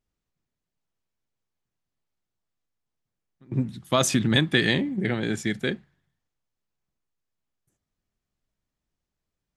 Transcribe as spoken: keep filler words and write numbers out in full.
Fácilmente, ¿eh? Déjame decirte.